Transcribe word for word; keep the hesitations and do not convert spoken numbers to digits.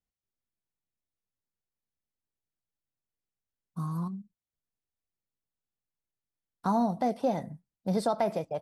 哦哦，被骗？你是说被姐姐